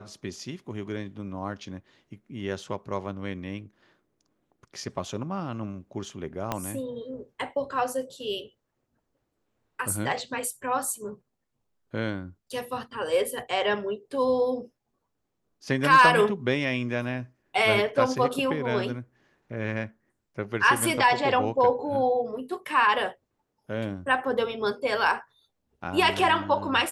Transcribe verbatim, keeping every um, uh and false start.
específico, Rio Grande do Norte, né? E, e a sua prova no Enem, porque você passou numa, num curso legal, né? Sim, é por causa que a Aham. cidade mais próxima, Ah. que é Fortaleza, era muito Você ainda não tá muito caro. bem ainda, né? Vai É, eu tô estar um se pouquinho recuperando, ruim. né? É, tô A percebendo, tá um cidade pouco era um rouca. Ah. pouco muito cara Ah. para poder me manter lá. E aqui era um pouco Ah. mais